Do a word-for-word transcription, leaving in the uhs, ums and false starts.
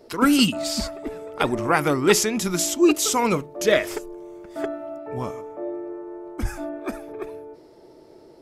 threes. I would rather listen to the sweet song of death. What?